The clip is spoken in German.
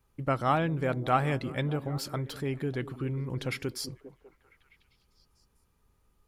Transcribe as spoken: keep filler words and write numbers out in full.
Die Liberalen werden daher die Änderungsanträge der Grünen unterstützen.